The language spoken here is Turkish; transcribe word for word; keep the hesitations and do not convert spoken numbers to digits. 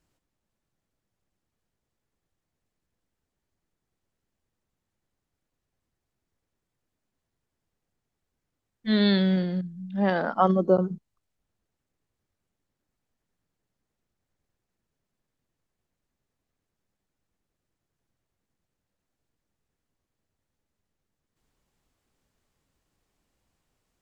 Hmm, he, anladım.